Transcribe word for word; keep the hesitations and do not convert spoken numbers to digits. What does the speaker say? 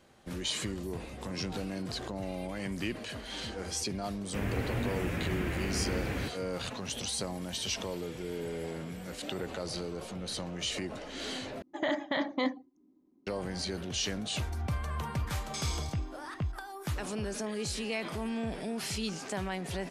Luís Figo, conjuntamente com a M D I P, assinámos um protocolo que visa a reconstrução nesta escola da futura Casa da Fundação Luís Figo. Jovens e adolescentes. A Fundação Luís Figo é como um filho também para